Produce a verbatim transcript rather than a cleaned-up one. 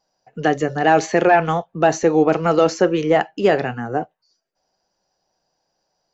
del general Serrano va ser governador a Sevilla i a Granada.